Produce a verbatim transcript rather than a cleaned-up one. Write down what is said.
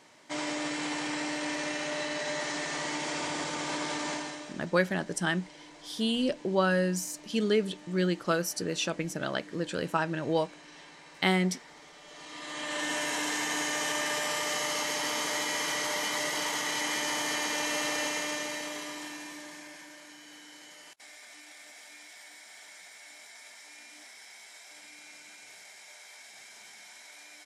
My boyfriend at the time, he was, he lived really close to this shopping center, like literally a five minute walk. And